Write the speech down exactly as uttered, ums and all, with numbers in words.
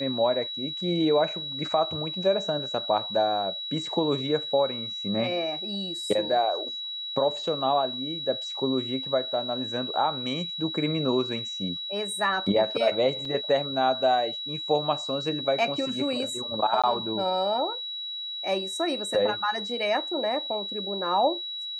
memória aqui, que eu acho de fato muito interessante essa parte da psicologia forense, né? É, isso. Que é da, o profissional ali da psicologia que vai estar analisando a mente do criminoso em si. Exato. E através de determinadas informações ele vai é conseguir que o juiz... fazer um laudo. Uhum. É isso aí, você é. trabalha direto, né, com o tribunal